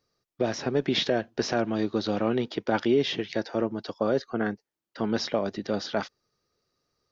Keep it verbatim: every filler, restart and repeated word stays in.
و از همه بیشتر به سرمایه‌گذارانی که بقیه شرکت‌ها را متقاعد کنند تا مثل آدیداس رفتار کنند.